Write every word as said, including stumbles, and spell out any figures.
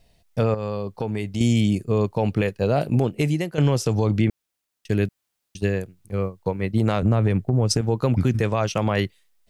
uh, comedii uh, complete, da? Bun, evident că nu o să vorbim cele de uh, comedii, n-avem cum, o să evocăm câteva așa mai